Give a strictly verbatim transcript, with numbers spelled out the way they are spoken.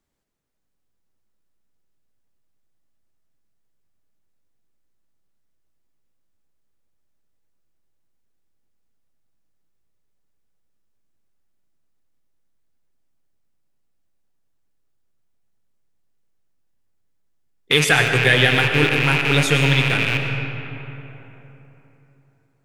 Exacto, que haya más, pol- más población dominicana.